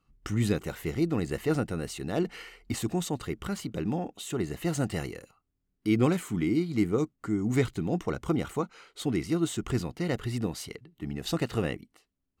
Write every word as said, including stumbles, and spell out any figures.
plus interférer dans les affaires internationales et se concentrer principalement sur les affaires intérieures. Et dans la foulée, il évoque ouvertement pour la première fois son désir de se présenter à la présidentielle de mille neuf cent quatre-vingt-huit.